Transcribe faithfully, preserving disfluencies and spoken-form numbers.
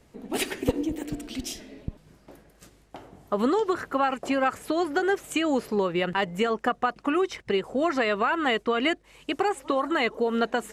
Когда мне дадут ключи? В новых квартирах созданы все условия. Отделка под ключ, прихожая, ванная, туалет и просторная комната с